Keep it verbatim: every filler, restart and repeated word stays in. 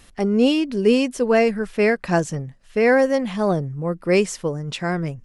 Enide leads away her fair cousin, fairer than Helen, more graceful and charming.